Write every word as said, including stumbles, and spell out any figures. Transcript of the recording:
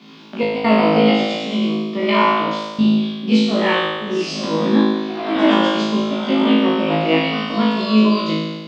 Di ristoranti sono, anche a disposizione proprio materiale informativo.